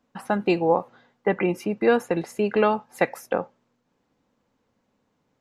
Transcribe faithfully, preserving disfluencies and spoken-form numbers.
más antiguo, de principios del siglo sexto.